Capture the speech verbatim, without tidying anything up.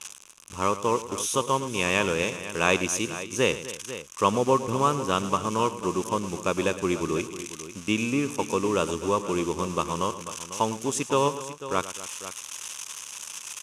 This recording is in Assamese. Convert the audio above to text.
ভাৰতৰ উচ্চতম ন্যায়ালয়ে ৰায় দিছিল যে ক্ৰমবৰ্ধমান যান বাহনৰ প্ৰদূষণ মোকাবিলা কৰিবলৈ দিল্লীৰ সকলো ৰাজহুৱা পৰিবহণ বাহনত সংকুচিত